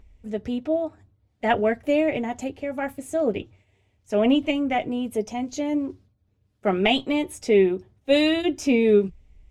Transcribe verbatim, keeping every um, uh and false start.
the people that work there, and I take care of our facility. So anything that needs attention, from maintenance to food to